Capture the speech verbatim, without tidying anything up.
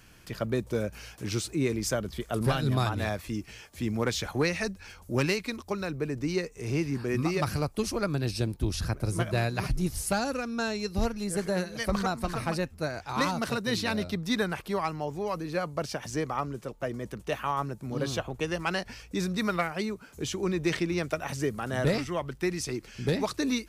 انتخابات جزئية اللي صارت في ألمانيا, في ألمانيا. معناها في في مرشح واحد, ولكن قلنا البلدية هذه البلدية ما خلطتوش ولا ما نجمتوش خاطر زاد الحديث صار, اما يظهر لي زاد فما فما حاجات لا ما خلطناش. يعني كي بدينا نحكيو على الموضوع ديجا برشا احزاب عملت القائمات نتاعها وعملت مرشح وكذا, معناها لازم ديما نراعيو الشؤون الداخلية نتاع الأحزاب, معناها الرجوع بالتالي صعيب. وقت اللي